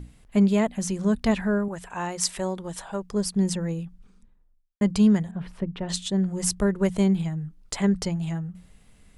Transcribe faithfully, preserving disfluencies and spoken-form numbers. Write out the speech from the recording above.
And yet, as he looked at her with eyes filled with hopeless misery, a demon of suggestion whispered within him, tempting him.